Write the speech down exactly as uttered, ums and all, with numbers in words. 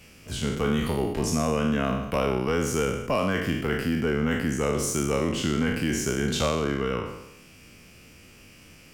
pa njihovo upoznavanja, pa evo veze, pa neki prekidaju, neki se zaručuju, neki se vjenčavaju, evo.